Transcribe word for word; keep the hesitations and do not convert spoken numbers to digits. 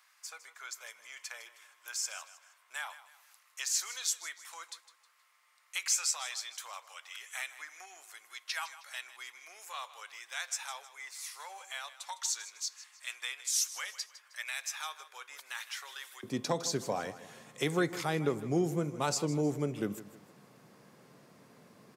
So because they mutate the cell. Now, as soon as we put exercise into our body and we move and we jump and we move our body, that's how we throw out toxins and then sweat, and that's how the body naturally would detoxify. Every kind of movement, muscle movement, lymph